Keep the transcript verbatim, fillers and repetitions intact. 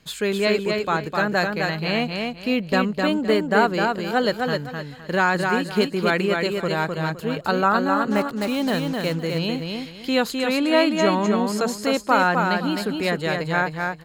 ਆਸਟ੍ਰੇਲੀਆਈ ਉਤਪਾਦਕਾਂ ਦਾ ਕਹਿਣਾ ਹੈ ਕਿ ਡੰਪਿੰਗ ਦੇ ਦਾਅਵੇ ਗਲਤ ਹਨ। ਰਾਜ ਦੀ ਖੇਤੀਬਾੜੀ ਅਤੇ ਖੁਰਾਕ ਮੰਤਰੀ ਅਲਾਨਾ ਮੈਕਕੀਨਨ ਕਹਿੰਦੇ ਨੇ ਕਿ ਆਸਟ੍ਰੇਲੀਆਈ ਜੌਂ ਨੂੰ ਸਸਤੇ ਭਾਅ ਨਹੀਂ ਸੁੱਟਿਆ ਜਾ ਰਿਹਾ